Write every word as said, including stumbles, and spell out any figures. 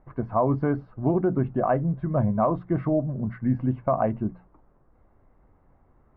des Hauses wurde durch die Eigentümer hinausgeschoben und schließlich vereitelt.